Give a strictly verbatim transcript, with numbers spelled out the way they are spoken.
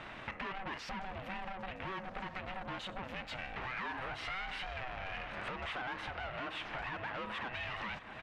Para uma sala de venda, obrigado por atender o nosso convite. Vamos falar sobre o nosso programa Novos Caminhos.